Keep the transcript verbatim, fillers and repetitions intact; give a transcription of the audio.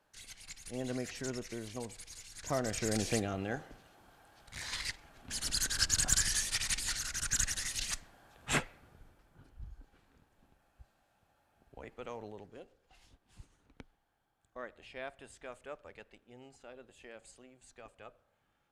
and to make sure that there's no tarnish or anything on there. Wipe it out a little bit. All right, the shaft is scuffed up. I got the inside of the shaft sleeve scuffed up.